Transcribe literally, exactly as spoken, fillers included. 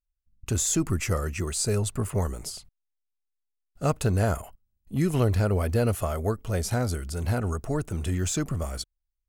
to supercharge your sales performance. Up to now, you've learned how to identify workplace hazards and how to report them to your supervisor.